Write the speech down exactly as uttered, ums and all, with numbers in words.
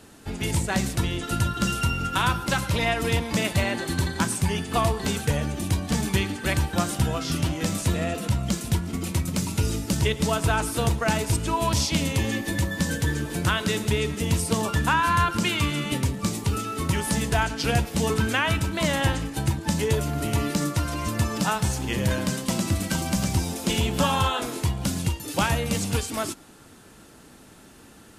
Besides me, after clearing my head, I sneak out the bed to make breakfast for she instead. It was a surprise to she, and it made me so happy. You see, that dreadful nightmare gave me a scare. Yvonne, why is Christmas